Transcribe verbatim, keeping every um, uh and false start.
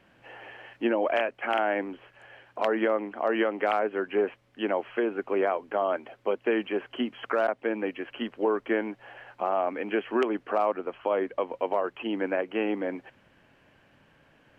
you know, at times our young our young guys are just, you know, physically outgunned, but they just keep scrapping, they just keep working, um, and just really proud of the fight of, of our team in that game. And